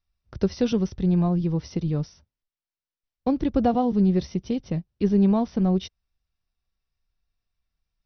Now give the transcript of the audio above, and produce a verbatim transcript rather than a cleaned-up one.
кто все же воспринимал его всерьез. Он преподавал в университете и занимался научной